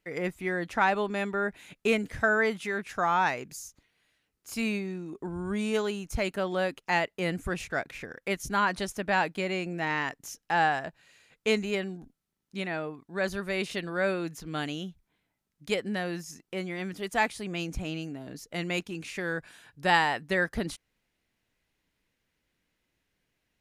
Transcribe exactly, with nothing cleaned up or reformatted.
if you're a tribal member, encourage your tribes to really take a look at infrastructure. It's not just about getting that uh, Indian, you know, reservation roads money, getting those in your inventory. It's actually maintaining those and making sure that they're constructed